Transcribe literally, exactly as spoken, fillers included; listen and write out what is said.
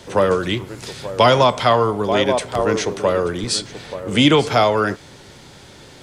priority, bylaw power related to provincial priorities, veto power